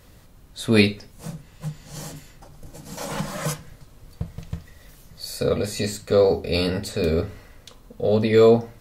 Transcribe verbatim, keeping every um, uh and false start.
Sweet. So let's just go into audio